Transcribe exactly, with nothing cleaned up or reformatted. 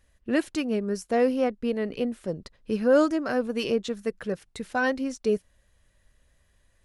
Lifting him as though he had been an infant, he hurled him over the edge of the cliff to find his death